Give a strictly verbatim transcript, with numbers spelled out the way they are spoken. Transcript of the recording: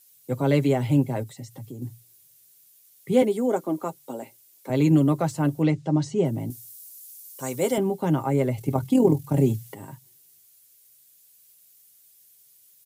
joka leviää henkäyksestäkin. Pieni juurakon kappale tai linnun nokassaan kuljettama siemen tai veden mukana ajelehtiva kiulukka riittää.